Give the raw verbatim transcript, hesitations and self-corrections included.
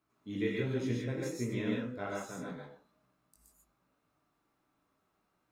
Il est d'origine palestinienne par sa mère.